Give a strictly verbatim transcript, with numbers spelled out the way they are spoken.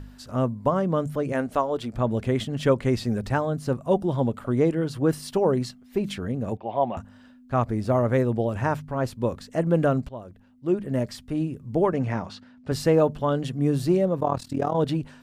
a bi-monthly anthology publication showcasing the talents of Oklahoma creators with stories featuring Oklahoma. Copies are available at Half Price Books, Edmond Unplugged, Loot and X P, Boarding House, Paseo Plunge, Museum of Osteology,